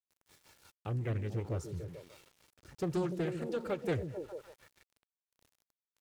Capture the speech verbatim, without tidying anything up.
암기하는 게 좋을 것 같습니다. 좀 더울 때, 한적할 때